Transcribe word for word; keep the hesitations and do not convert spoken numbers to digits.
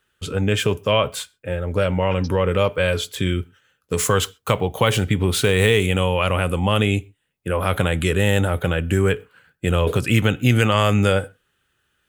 initial thoughts, and I'm glad Marlon brought it up as to the first couple of questions. People say, hey, you know, I don't have the money. You know, how can I get in? How can I do it? You know, because even even on the